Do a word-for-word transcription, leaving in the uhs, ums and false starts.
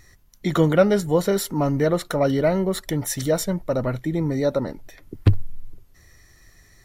Y con grandes voces mandé á los caballerangos que ensillasen para partir inmediatamente.